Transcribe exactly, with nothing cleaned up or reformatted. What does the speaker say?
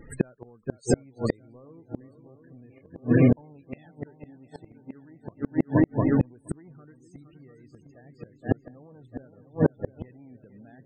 dot org receives a low, reasonable commission only after you receive your refund. And with three hundred C P As and tax experts, no one is better at getting you the max